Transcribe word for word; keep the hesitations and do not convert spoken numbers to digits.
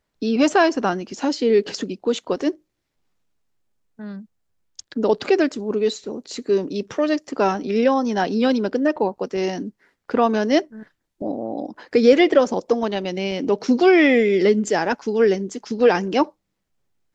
이 회사에서 나는 이게 사실 계속 있고 싶거든? 응. 근데 어떻게 될지 모르겠어. 지금 이 프로젝트가 일 년이나 이 년이면 끝날 것 같거든. 그러면은, 응. 어, 그러니까 예를 들어서 어떤 거냐면은, 너 구글 렌즈 알아? 구글 렌즈? 구글 안경?